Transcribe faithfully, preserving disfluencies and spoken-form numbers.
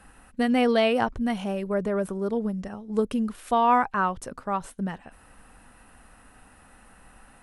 Then they lay up in the hay where there was a little window, looking far out across the meadow.